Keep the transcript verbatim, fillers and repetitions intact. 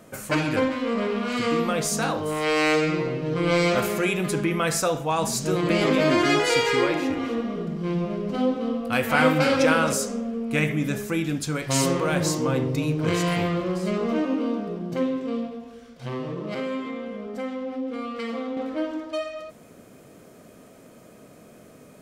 freedom to be myself. A freedom to be myself while still being in a good situation. I found that jazz gave me the freedom to express my deepest feelings.